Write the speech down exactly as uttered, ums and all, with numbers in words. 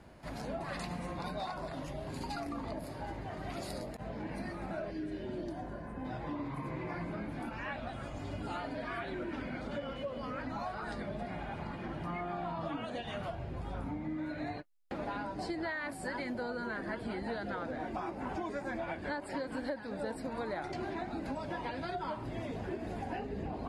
现在十点多钟了，还挺热闹的。那车子都堵着出不了。